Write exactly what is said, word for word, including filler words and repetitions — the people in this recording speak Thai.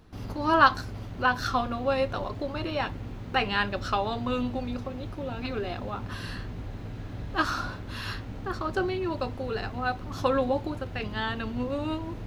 กูก็รักรักเขานะเว้ยแต่ว่ากูไม่ได้อยากแต่งงานกับเขาอะมึงกูมีคนที่กูรักอยู่แล้วอะแต่เขาจะไม่อยู่กับกูแล้วอะเพราะเขารู้ว่ากูจะแต่งงานนะมึง